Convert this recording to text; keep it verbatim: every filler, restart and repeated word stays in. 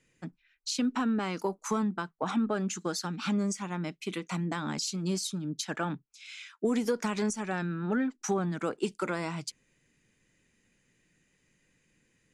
심판 말고 구원받고 한 번 죽어서 많은 사람의 피를 담당하신 예수님처럼 우리도 다른 사람을 구원으로 이끌어야 하죠.